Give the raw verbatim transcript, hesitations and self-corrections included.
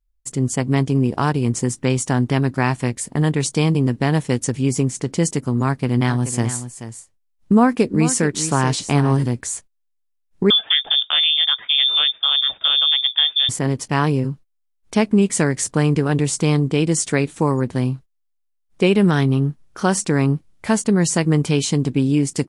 in segmenting the audiences based on demographics and understanding the benefits of using statistical market analysis. Market research slash analytics. And its value. Techniques are explained to understand data straightforwardly. Data mining, clustering, customer segmentation to be used to